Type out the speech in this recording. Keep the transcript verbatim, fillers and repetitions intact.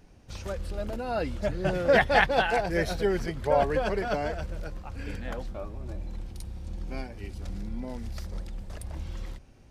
Schweppes lemonade. Yeah, yeah, Stuart's inquiry, put it back. Fucking hell, wasn't it? That is a monster.